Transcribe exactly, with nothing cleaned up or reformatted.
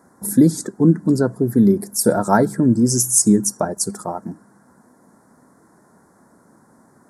Pflicht und unser Privileg, zur Erreichung dieses Ziels beizutragen.